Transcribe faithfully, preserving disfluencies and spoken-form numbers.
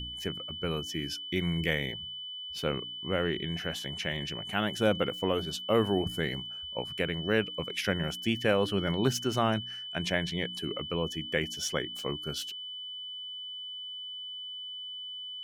abilities in game. So very interesting change in mechanics there, but it follows this overall theme of getting rid of extraneous details within a list design and changing it to ability data slate focused.